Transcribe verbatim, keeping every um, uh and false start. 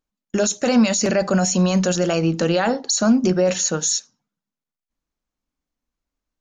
Los premios y reconocimientos de la editorial son diversos.